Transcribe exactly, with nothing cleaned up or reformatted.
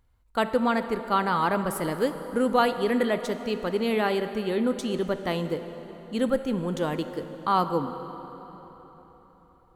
கட்டுமானத்திற்கான ஆரம்ப செலவு ரூபாய் இரண்டு லட்சத்தி பதினேழாயிரத்து எழுநூற்றி இருபத்தைந்து (இருபத்தி மூன்று அடிக்கு) ஆகும்.